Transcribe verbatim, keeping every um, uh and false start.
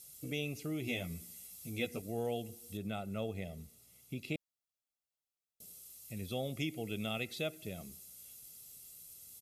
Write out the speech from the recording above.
being through him, and yet the world did not know him. He came, and his own people did not accept him.